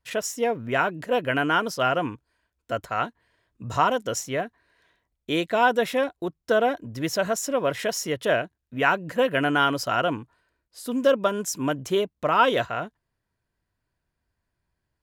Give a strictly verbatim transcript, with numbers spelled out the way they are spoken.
शस्य व्याघ्रगणनानुसारं तथा भारतस्य एकादश उत्तर द्विसहस्र वर्षस्य च व्याघ्रगणनानुसारं सुन्दर्बन्स् मध्ये प्रायः